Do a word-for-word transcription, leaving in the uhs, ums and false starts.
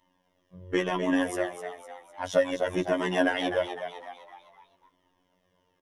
بلا منازع عشان يبقى في ثمانية لعيبة.